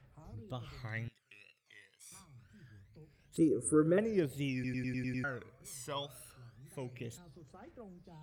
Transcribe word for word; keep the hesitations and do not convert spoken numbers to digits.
behind it is. See, for many of these self-focused